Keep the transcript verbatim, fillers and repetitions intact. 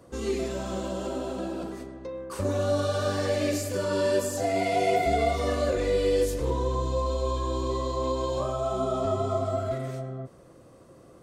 Christ the Savior is born.